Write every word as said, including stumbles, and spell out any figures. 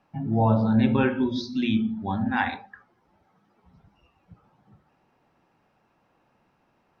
Was unable to sleep one night.